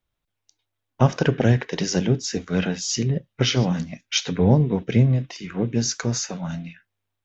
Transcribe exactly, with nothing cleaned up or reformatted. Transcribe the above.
Авторы проекта резолюции выразили пожелание, чтобы он был принят его без голосования.